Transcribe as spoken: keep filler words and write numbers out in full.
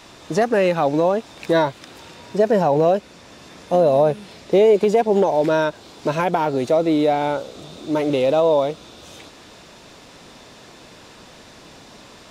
Dép này hỏng thôi nha. Dép này hỏng thôi. Ôi ôi. Thế cái dép hôm nọ mà mà hai bà gửi cho thì à, Mạnh để ở đâu rồi?